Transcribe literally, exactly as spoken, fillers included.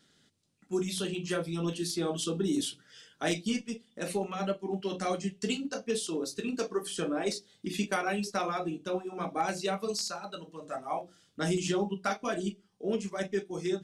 Por isso a gente já vinha noticiando sobre isso. A equipe é formada por um total de trinta pessoas, trinta profissionais, e ficará instalada então em uma base avançada no Pantanal, na região do Taquari, onde vai percorrer